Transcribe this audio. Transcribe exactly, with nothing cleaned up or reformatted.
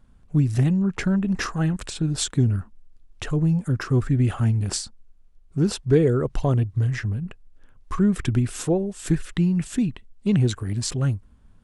We then returned in triumph to the schooner, towing our trophy behind us. This bear, upon measurement, proved to be full fifteen feet in his greatest length.